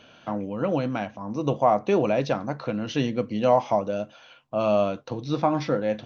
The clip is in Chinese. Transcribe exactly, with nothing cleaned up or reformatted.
啊，我认为买房子的话，对我来讲，它可能是一个比较好的呃投资方式，对，